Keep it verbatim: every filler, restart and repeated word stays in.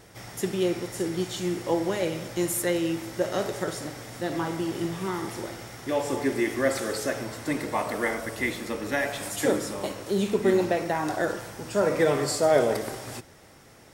to be able to get you away and save the other person that might be in harm's way. You also give the aggressor a second to think about the ramifications of his actions too. So and you could bring him back down to earth. We'll try to get on his side, like